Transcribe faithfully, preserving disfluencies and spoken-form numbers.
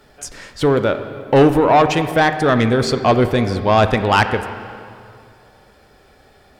It's sort of the overarching factor. I mean, there's some other things as well. I think lack of